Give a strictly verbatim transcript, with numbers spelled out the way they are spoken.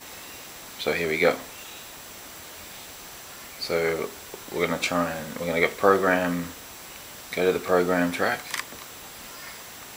So here we go. So we're going to try and we're going to go program, go to the program track.